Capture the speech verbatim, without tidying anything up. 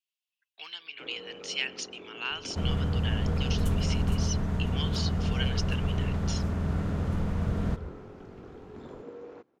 Una minoria d'ancians i malalts no abandonaren llurs domicilis i molts foren exterminats.